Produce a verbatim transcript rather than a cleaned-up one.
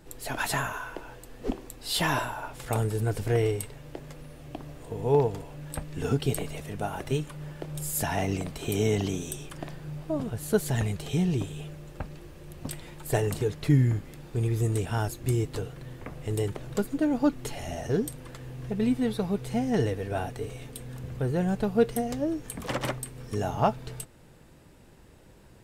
Shabasha. Sha. Franz is not afraid. Oh, look at it, everybody. Silent Hilly. Oh, so Silent Hilly. Silent Hill two, when he was in the hospital. And then, wasn't there a hotel? I believe there's a hotel, everybody. Was there not a hotel? Locked?